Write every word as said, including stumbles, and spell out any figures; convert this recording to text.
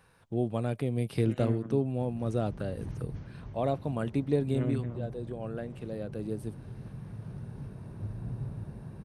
वो बना के मैं खेलता हूँ तो हम्म। म- मज़ा आता है तो। और आपका मल्टीप्लेयर गेम भी हो हम्म। जाता है जो ऑनलाइन खेला जाता है, जैसे